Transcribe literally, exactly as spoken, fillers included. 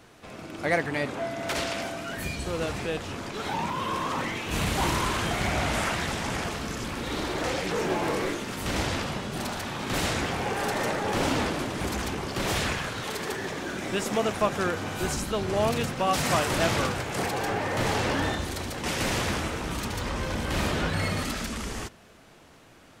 I got a grenade. Throw that bitch. This motherfucker, this is the longest boss fight ever.